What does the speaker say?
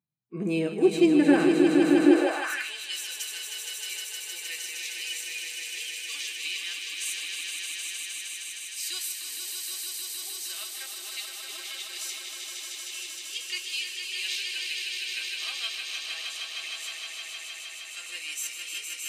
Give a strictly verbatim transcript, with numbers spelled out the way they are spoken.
Мне очень нравится.